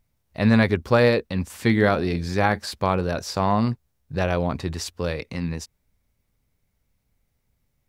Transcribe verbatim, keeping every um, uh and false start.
And then I could play it and figure out the exact spot of that song that I want to display in this.